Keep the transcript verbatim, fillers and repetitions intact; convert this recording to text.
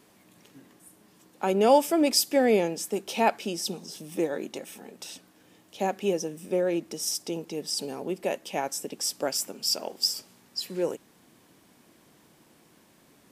I know from experience that cat pee smells very different. Cat pee has a very distinctive smell. We've got cats that express themselves. It's really